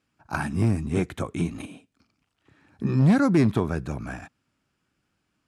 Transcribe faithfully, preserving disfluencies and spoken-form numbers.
a nie niekto iný. Nerobím to vedome.